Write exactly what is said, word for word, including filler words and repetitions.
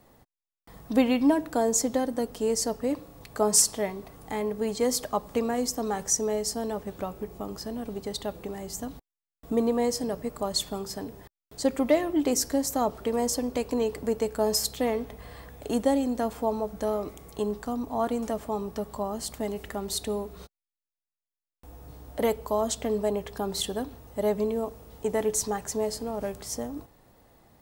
We did not consider the case of a constraint and we just optimize the maximization of a profit function, or we just optimize the minimization of a cost function. So today we will discuss the optimization technique with a constraint either in the form of the income or in the form of the cost when it comes to cost and when it comes to the revenue, either it's maximization or it's a